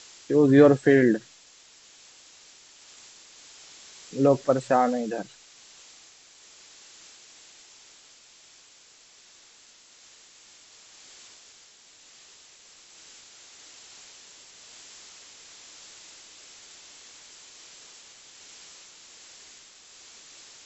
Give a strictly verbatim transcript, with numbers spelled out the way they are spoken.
Choose your field. लोग परेशान है इधर।